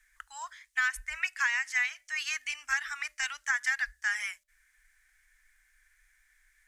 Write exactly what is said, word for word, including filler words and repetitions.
को नाश्ते में खाया जाए तो ये दिन भर हमें तरोताज़ा रखता है।